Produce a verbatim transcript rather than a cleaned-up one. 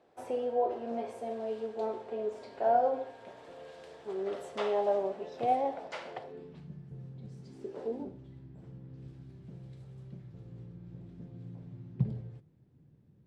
See what you're missing, where you want things to go. And some yellow over here, just to support.